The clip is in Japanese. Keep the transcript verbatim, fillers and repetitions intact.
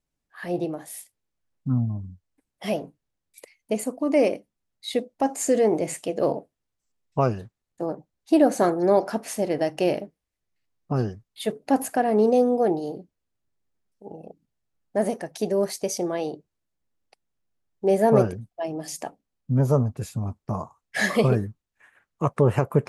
入ります。うん。はい。で、そこで出発するんですけど、はい。とヒロさんのカプセルだけはい。出発からにねんごに、えーなぜか起動してしまい、目覚めはい。てしまいました。目覚めてしまった。はい。はい。あとひゃく